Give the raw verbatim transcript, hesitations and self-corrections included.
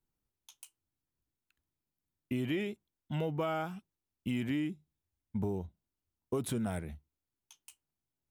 Iri mụbaa iri bụ otu narị.